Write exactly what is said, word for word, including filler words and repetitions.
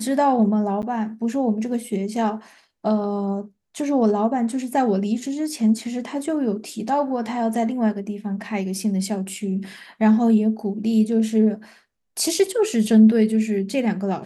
知道我们老板不是我们这个学校，呃，就是我老板就是在我离职之前，其实他就有提到过，他要在另外一个地方开一个新的校区，然后也鼓励就是，其实就是针对就是这两个老